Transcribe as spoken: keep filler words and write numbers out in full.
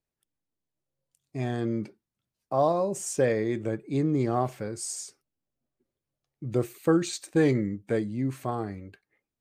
And I'll say that in the office, the first thing that you find